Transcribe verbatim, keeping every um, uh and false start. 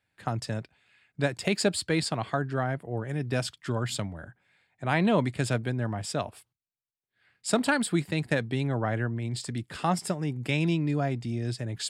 content that takes up space on a hard drive or in a desk drawer somewhere. And I know because I've been there myself. Sometimes we think that being a writer means to be constantly gaining new ideas and experiences